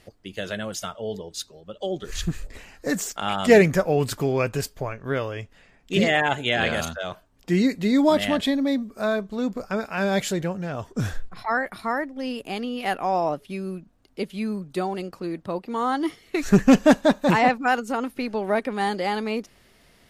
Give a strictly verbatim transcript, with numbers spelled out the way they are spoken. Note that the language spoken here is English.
because I know it's not old, old school, but older school. It's um, getting to old school at this point, really. Yeah, you, yeah, yeah, I guess so. Do you do you watch Man. much anime, uh, Blue? I, I actually don't know. Hard, hardly any at all. If you if you don't include Pokemon, I have had a ton of people recommend anime